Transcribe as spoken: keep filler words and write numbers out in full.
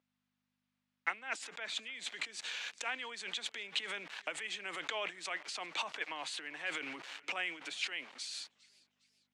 And that's the best news, because Daniel isn't just being given a vision of a God who's like some puppet master in heaven with, playing with the strings.